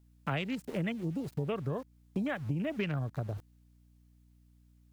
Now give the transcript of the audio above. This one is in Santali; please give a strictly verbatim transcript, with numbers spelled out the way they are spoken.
ᱟᱭᱨᱤᱥ ᱮᱱᱮᱡ ᱩᱫᱩᱜ ᱥᱚᱫᱚᱨ ᱫᱚ ᱤᱧᱟᱹᱜ ᱫᱤᱱᱮ ᱵᱮᱱᱟᱣ ᱟᱠᱟᱫᱟ ᱾